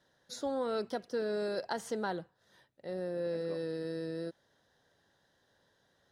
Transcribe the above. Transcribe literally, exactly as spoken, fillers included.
Le son euh, capte assez mal. Euh...